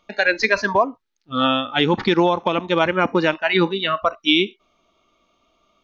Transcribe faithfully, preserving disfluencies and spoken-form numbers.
Currency का symbol. I hope कि रो और कॉलम के बारे में आपको जानकारी होगी। यहाँ पर ए